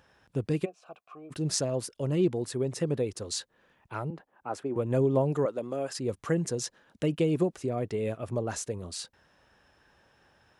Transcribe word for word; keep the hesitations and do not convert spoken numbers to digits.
The bigots had proved themselves unable to intimidate us, and, as we were no longer at the mercy of printers, they gave up the idea of molesting us.